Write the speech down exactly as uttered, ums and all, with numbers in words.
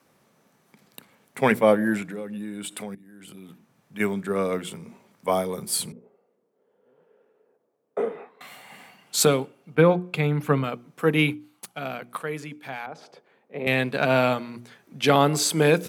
twenty-five years of drug use, twenty years of dealing drugs and violence. So Bill came from a pretty uh, crazy past, and um, John Smith